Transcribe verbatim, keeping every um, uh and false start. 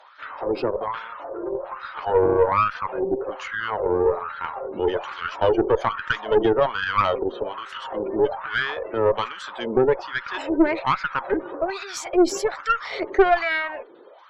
au jardin, euh, faire des clôtures, euh, bon, il y a tout ça. Alors, je ne vais pas faire le détail du magasin, mais voilà, grosso modo, c'est ce que vous pouvez trouver. Euh, bah, nous, c'était une bonne activité. Ouais. Ah, ça t'a plu? Oui, et surtout que les...